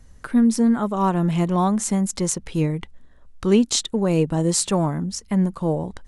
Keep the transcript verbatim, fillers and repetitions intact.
crimson of autumn had long since disappeared, bleached away by the storms and the cold.